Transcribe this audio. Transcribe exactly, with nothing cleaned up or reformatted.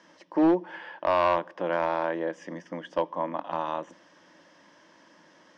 ktorá je, si myslím, už celkom a